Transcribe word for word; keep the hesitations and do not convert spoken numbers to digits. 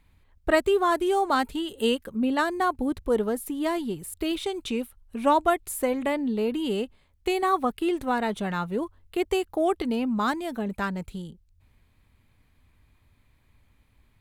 પ્રતિવાદીઓમાંથી એક, મિલાનના ભૂતપૂર્વ CIA station chief Robert Seldon લેડીએ તેના વકીલ દ્વારા જણાવ્યુંં કે તે કોર્ટને માન્ય ગણતા નથી.